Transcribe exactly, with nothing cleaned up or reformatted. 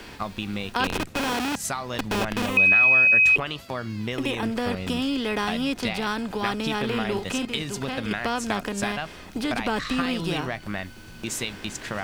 I'll be making solid one mil an hour or twenty-four million coins a day. Now keep in mind this is with the maxed out setup, but I highly recommend you save these corrupt